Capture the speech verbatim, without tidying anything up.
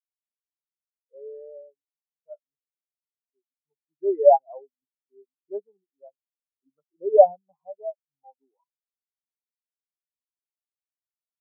آآ مش مجزية يعني أو مش مش لازم يعني المسؤولية أهم حاجة في الموضوع.